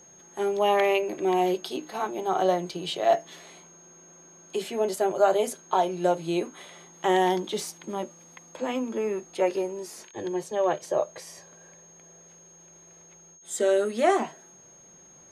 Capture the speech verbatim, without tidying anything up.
I'm wearing my Keep Calm You're Not Alone t-shirt. If you understand what that is, I love you. And just my plain blue jeggings and my snow white socks. So yeah,